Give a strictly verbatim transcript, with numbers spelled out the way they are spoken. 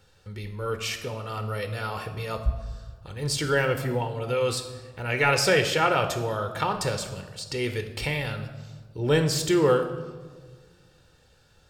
be merch going on right now. Hit me up on Instagram if you want one of those. And I gotta say, shout out to our contest winners, David Can, Lynn Stewart,